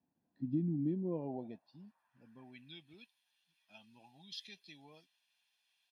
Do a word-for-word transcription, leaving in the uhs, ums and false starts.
Kudennoù memor a oa ganti, abaoe nebeud ha morgousket e oa